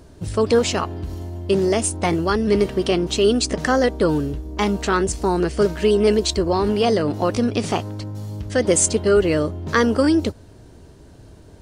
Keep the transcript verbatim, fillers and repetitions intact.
Photoshop. In less than one minute we can change the color tone and transform a full green image to warm yellow autumn effect. For this tutorial, I'm going to